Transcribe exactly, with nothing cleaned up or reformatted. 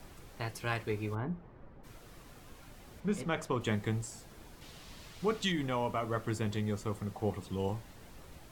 That's right, Wiggy One. Miss it... Maxwell Jenkins, what do you know about representing yourself in a court of law?